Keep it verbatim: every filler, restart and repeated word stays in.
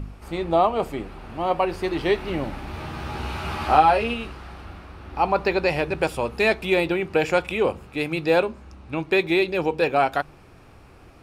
Sim, não, meu filho. Não aparecia de jeito nenhum. Aí a manteiga derrete, né, pessoal? Tem aqui ainda um empréstimo aqui, ó, que eles me deram. Não peguei, nem vou pegar a